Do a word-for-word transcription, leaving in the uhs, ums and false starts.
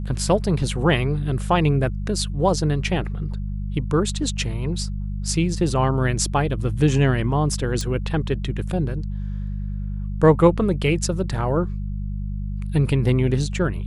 Consulting his ring and finding that this was an enchantment, he burst his chains, seized his armor in spite of the visionary monsters who attempted to defend it, broke open the gates of the tower, and continued his journey.